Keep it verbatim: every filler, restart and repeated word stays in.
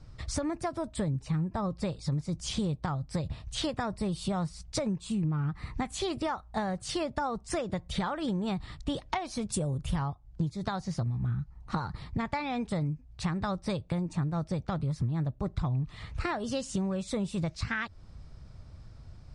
什么叫做准强盗罪？什么是窃盗罪？窃盗罪需要证据吗？那窃盗呃窃盗罪的条里面第二十九条，你知道是什么吗？好，那当然准强盗罪跟强盗罪到底有什么样的不同？它有一些行为顺序的差异。